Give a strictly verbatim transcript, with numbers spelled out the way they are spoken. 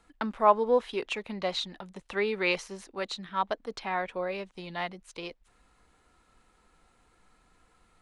and probable future condition of the three races which inhabit the territory of the United States.